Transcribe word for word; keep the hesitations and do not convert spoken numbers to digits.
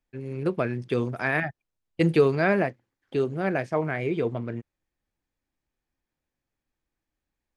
Ừm, lúc mà lên trường à, trên trường á là trường á là sau này ví dụ mà mình